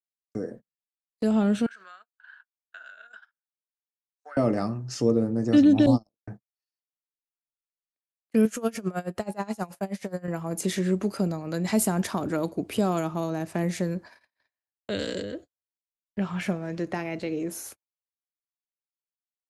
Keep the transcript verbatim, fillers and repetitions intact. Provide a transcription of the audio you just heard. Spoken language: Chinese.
对。就好像说什么，呃莫耀良说的那叫对对对。什么话？就是说什么大家想翻身，然后其实是不可能的，你还想炒着股票然后来翻身，呃，然后什么就大概这个意思。